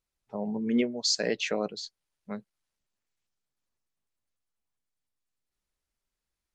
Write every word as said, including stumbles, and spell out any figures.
Então, no mínimo sete horas, né?